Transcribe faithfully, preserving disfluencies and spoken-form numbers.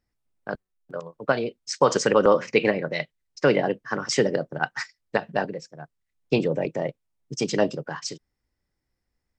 あの他にスポーツそれほどできないので、一人で歩あの走るだけだったら楽ですから、近所をだいたいいちにち何キロか走る。